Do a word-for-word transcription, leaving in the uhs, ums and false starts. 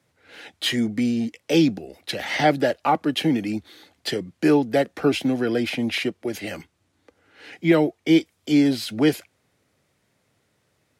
to be able to have that opportunity to build that personal relationship with him. You know, it is with